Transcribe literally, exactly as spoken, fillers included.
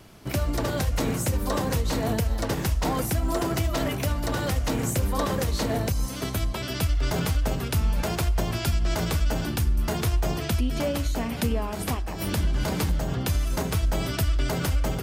دی جی شهریار ثقفی.